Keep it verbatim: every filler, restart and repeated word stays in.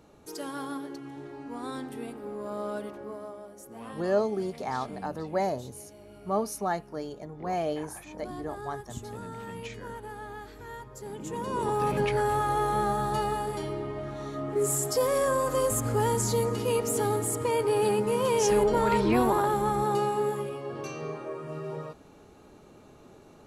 Will leak out in other ways, most likely in ways that you don't want them to. Still, this question keeps on spinning in so what do you want?